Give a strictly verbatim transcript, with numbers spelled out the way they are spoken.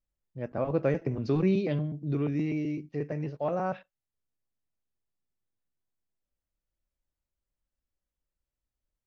Nggak tahu, aku taunya Timun Suri yang dulu diceritain di sekolah.